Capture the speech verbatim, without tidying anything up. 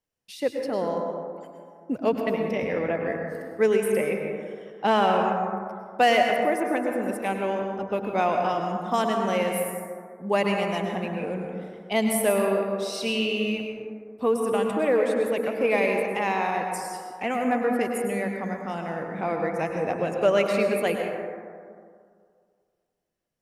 ship till opening day or whatever, release day. Um, but of course, The Princess and the Scoundrel, a book about um, Han and Leia's wedding and then honeymoon. And so she posted on Twitter where she was like, okay guys, at, I don't remember if it's New York Comic Con or however exactly that was, but like she was like,